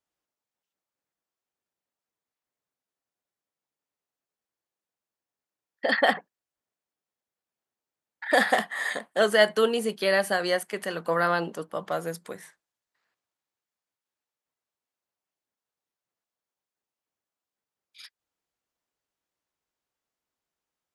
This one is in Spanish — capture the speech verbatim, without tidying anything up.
O sea, tú ni siquiera sabías que te lo cobraban tus papás después.